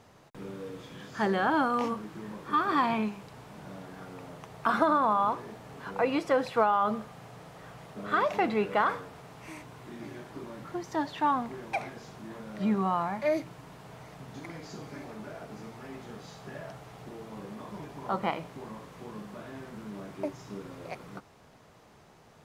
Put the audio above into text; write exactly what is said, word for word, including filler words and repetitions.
Hello. Hi. Oh, are you so strong? Hi, Frederica. Who's so strong? You are. Okay.